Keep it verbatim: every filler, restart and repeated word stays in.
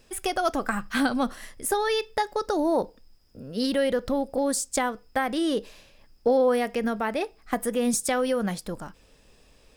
ですけどとかもうそういったことをいろいろ投稿しちゃったり公の場で発言しちゃうような人が